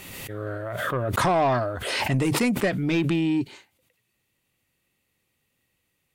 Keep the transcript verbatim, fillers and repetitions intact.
or, or a car, and they think that maybe